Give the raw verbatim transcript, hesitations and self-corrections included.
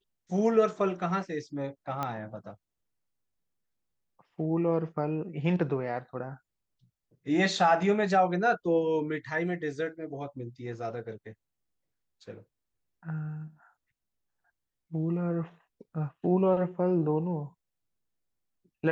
फूल और फल कहाँ से इसमें कहाँ आया बता। फूल और फल, हिंट दो यार थोड़ा। ये शादियों में जाओगे ना तो मिठाई में डेजर्ट में बहुत मिलती है ज्यादा करके। चलो। अ, फूल और अ, फूल और फल दोनों।